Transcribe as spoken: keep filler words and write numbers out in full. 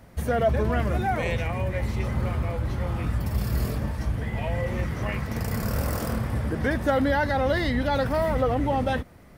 Set up perimeter. Man, all that shit blocked over the all this drink. The bitch telling me I gotta leave. You gotta call. Look, I'm going back.